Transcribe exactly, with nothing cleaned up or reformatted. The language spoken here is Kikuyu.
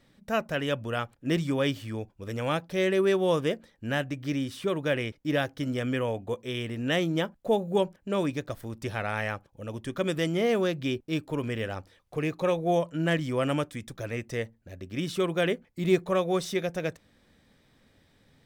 tata rĩa mbura nĩ riũa ihiũ mũthenya wa kerĩ wĩ wothe na digiri cia ũrugarĩ irakinyia mĩrongo ĩrĩ na inya, koguo no wĩige kabuti haraya. Ona gũtuĩka mĩthenya ĩyo ĩngĩ ĩkũrũmĩrĩra kũrĩkoragwo na riũa na matu itukanĩte na digiri cia ũrugarĩ irĩkoragwo ciĩ gatagatĩ